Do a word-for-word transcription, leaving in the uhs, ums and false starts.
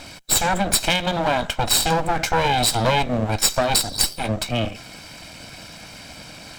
Servants came and went with silver trays laden with spices and tea.